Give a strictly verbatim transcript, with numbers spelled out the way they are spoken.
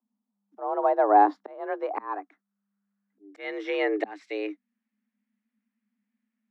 Throwing away the rest, they entered the attic. Dingy and dusty,